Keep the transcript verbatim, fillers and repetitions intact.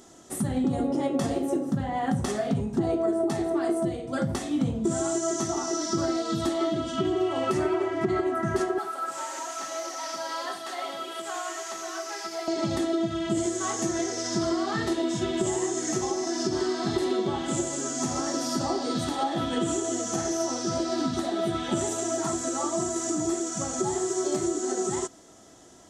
Saying came way too fast, grading papers, where's my stapler, feeding drama, chocolate brains, and juvenile brown pennies. Then my friend Sean, and she gathered all the time to buy one, so it's hard, but he did that for me, just voices out the old school, but left in the back.